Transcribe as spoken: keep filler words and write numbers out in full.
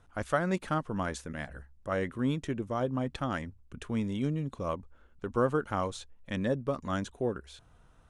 I finally compromised the matter by agreeing to divide my time between the Union Club, the Brevoort House, and Ned Buntline's quarters.